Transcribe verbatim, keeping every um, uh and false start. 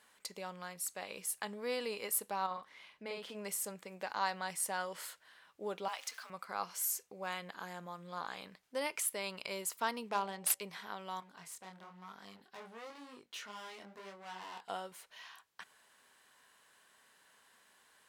to the online space. And really it's about making this something that I myself would like to come across when I am online. The next thing is finding balance in how long I spend online. I really try and be aware of